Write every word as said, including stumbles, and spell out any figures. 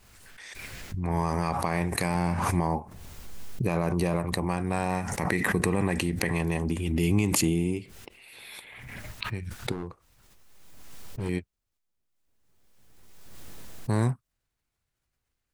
Mau ngapain kah? Mau jalan-jalan kemana? Tapi kebetulan lagi pengen yang dingin-dingin sih. Itu. Iya. Hah?